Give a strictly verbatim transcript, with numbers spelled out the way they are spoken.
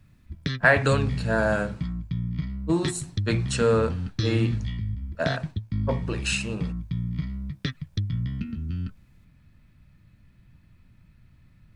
I don't care whose picture they were publishing.